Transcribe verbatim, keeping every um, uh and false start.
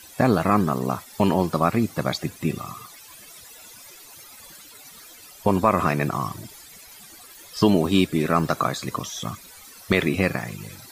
Tällä rannalla on oltava riittävästi tilaa. On varhainen aamu. Sumu hiipii rantakaislikossa. Meri heräilee.